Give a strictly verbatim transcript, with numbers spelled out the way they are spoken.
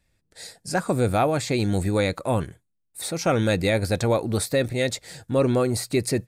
Zachowywała się i mówiła jak on. W social mediach zaczęła udostępniać mormońskie cytaty